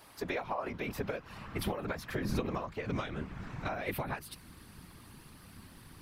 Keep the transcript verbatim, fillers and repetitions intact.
to be a Harley beater, but it's one of the best cruisers on the market at the moment. Uh, if I had to